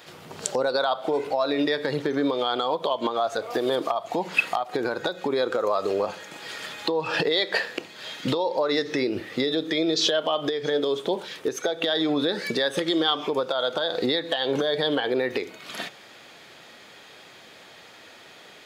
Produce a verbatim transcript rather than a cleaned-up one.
और अगर आपको ऑल इंडिया कहीं पे भी मंगाना हो तो आप मंगा सकते हैं, मैं आपको आपके घर तक कुरियर करवा दूंगा। तो एक, दो और ये तीन, ये जो तीन स्ट्रैप आप देख रहे हैं दोस्तों, इसका क्या यूज़ है, जैसे कि मैं आपको बता रहा था, ये टैंक बैग है मैग्नेटिक।